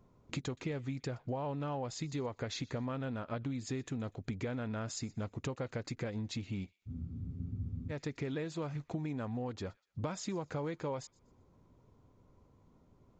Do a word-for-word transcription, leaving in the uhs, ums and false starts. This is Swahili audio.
Kitokea vita, wao nao wasije wakashikamana na adui zetu na kupigana nasi na kutoka katika nchi hii. Yatekelezwa kumi na moja. Basi wakaweka was